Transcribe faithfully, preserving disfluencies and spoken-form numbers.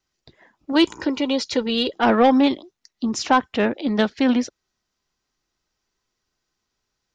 Witt continues to be a roaming instructor in the field.